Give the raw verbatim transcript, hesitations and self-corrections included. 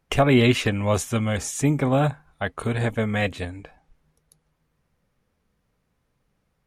Retaliation was the most singular I could have imagined.